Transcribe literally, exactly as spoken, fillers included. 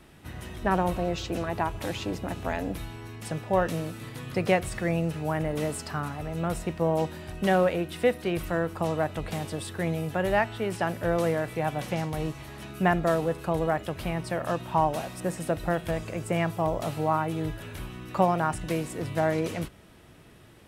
Not only is she my doctor, she's my friend. It's important to get screened when it is time. And most people know age fifty for colorectal cancer screening, but it actually is done earlier if you have a family member with colorectal cancer or polyps. This is a perfect example of why you colonoscopies is very important.